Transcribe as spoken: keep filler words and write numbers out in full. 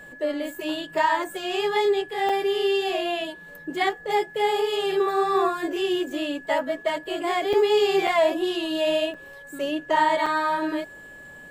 तुलसी का सेवन करिए, जब तक कहे मोदी जी तब तक घर में रहिए। सीताराम